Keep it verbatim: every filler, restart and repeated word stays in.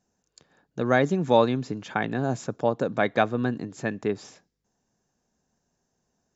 the rising volumes in China are supported by government incentives